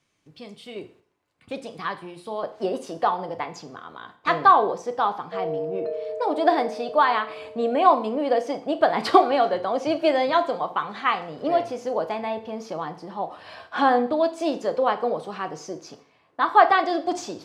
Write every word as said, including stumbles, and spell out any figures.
影片去去警察局说也一起告那个单亲妈妈，他告我是告妨害名誉，嗯、那我觉得很奇怪啊！你没有名誉的是你本来就没有的东西，别人要怎么妨害你？因为其实我在那一篇写完之后，很多记者都来跟我说他的事情。然后后来当然就是不起